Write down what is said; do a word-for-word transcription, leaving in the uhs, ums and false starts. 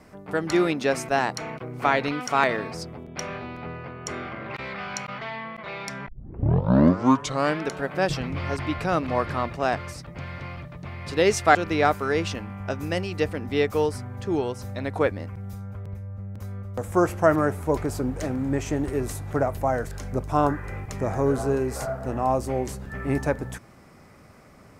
from doing just that, fighting fires. Over time, the profession has become more complex. Today's fires are the operation of many different vehicles, tools, and equipment. Our first primary focus and, and mission is to put out fires. The pump, the hoses, the nozzles, any type of tool.